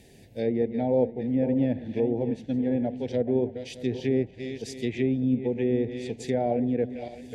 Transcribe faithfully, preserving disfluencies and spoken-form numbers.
jednalo poměrně dlouho. My jsme měli na pořadu čtyři stěžejní body, sociální reformy,